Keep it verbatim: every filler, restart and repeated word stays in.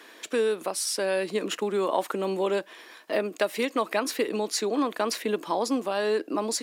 Spiel, was äh, hier im Studio aufgenommen wurde, ähm, da fehlt noch ganz viel Emotion und ganz viele Pausen, weil man muss sich